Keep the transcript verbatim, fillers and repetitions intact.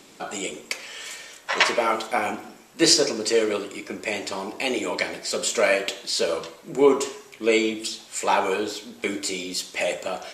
The ink. It's about um, this little material that you can paint on any organic substrate, so wood, leaves, flowers, booties, paper.